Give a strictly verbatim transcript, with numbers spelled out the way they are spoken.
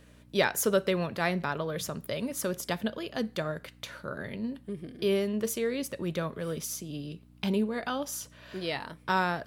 Yeah, so that they won't die in battle or something. So it's definitely a dark turn mm-hmm. in the series that we don't really see anywhere else. Yeah. Uh,